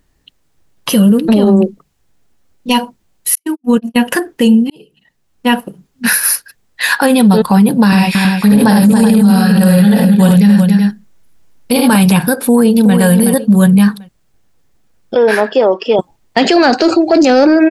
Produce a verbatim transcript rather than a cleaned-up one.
Kiểu đúng kiểu Ừ. nhạc siêu buồn, nhạc thất tình ấy. Nhạc ơi nhưng mà Ừ. có những bài có những bài vui nhưng mà lời nó lại buồn nha buồn nha. Có những bài nhạc rất vui nhưng mà lời nó rất buồn nha. Ừ, nó kiểu kiểu nói chung là tôi không có nhớ